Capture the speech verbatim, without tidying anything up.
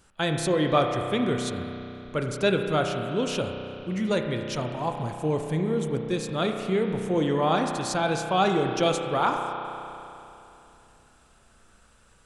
I am sorry about your fingers, sir, but instead of thrashing Lusha, would you like me to chop off my four fingers with this knife here before your eyes to satisfy your just wrath?